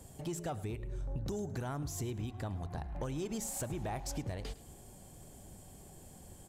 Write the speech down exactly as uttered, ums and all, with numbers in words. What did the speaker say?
कि इसका वेट दो ग्राम से भी कम होता है और ये भी सभी बैट्स की तरह